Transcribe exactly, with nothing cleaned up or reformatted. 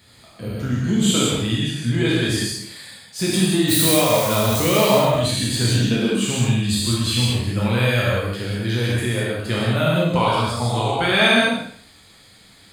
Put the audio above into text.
euh, plus qu'une seule prise, l'U S B-C. C'est une vieille histoire, là encore, hein, puisqu'il s'agit de l'adoption d'une disposition qui était dans l'air, euh, qui avait déjà été adoptée en amont par les instances européennes.